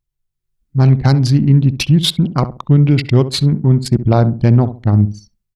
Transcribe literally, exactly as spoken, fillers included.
Man kann sie in die tiefsten Abgründe stürzen und sie bleiben dennoch ganz.